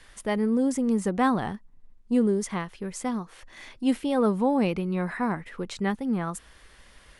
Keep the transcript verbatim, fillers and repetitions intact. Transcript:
that in losing Isabella, you lose half yourself. You feel a void in your heart which nothing else